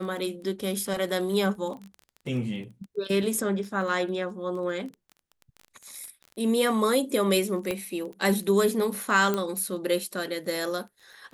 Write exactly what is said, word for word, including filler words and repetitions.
marido do que a história da minha avó. Entendi. Eles são de falar e minha avó não é. E minha mãe tem o mesmo perfil. As duas não falam sobre a história dela.